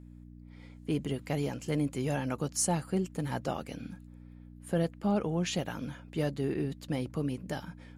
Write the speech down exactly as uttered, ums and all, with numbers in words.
Vi brukar egentligen inte göra något särskilt den här dagen. För ett par år sedan bjöd du ut mig på middag